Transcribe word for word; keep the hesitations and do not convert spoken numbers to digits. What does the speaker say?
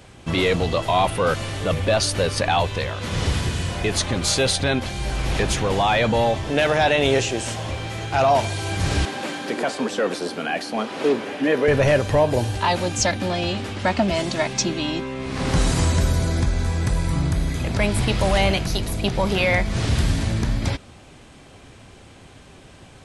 Be able to offer the best that's out there. It's consistent, it's reliable. Never had any issues at all. The customer service has been excellent. We've never ever had a problem. I would certainly recommend DirecTV. It brings people in, it keeps people here.